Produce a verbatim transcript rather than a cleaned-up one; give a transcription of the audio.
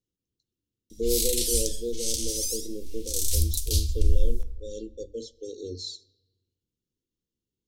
Those and crossbows are not admitted items in Finland, while pepper spray is.